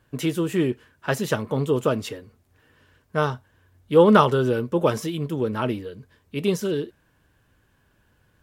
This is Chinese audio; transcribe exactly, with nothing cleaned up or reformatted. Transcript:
你提出去还是想工作赚钱。那有脑的人，不管是印度人哪里人，一定是